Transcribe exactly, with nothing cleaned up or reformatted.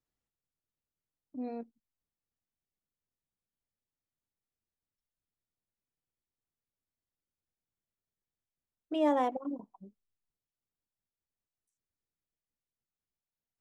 อืมมีอะไรบ้างเหรอ